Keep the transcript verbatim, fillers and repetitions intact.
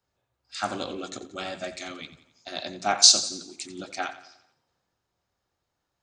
have a little look at where they're going. Uh, and that's something that we can look at